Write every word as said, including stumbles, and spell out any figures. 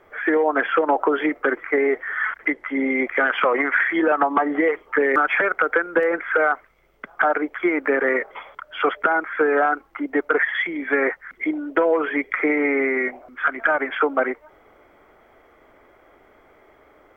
Sono così perché ti, che ne so, infilano magliette, una certa tendenza a richiedere sostanze antidepressive in dosi che sanitarie insomma